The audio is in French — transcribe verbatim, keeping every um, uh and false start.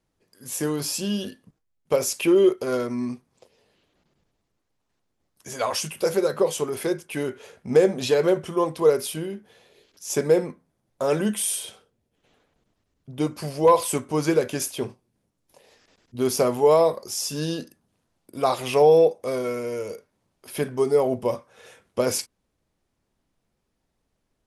C'est aussi parce que... euh, c'est- alors, je suis tout à fait d'accord sur le fait que même, j'irais même plus loin que toi là-dessus, c'est même un luxe de pouvoir se poser la question, de savoir si l'argent euh, fait le bonheur ou pas. Parce